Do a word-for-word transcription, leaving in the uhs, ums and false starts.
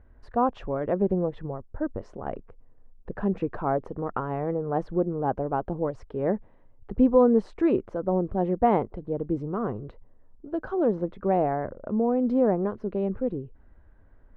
Scotchward, everything looked more purpose-like. The country carts had more iron and less wooden leather about the horse gear. The people in the streets, although in pleasure bent, had yet a busy mind. The colours looked grayer, more endearing, not so gay and pretty.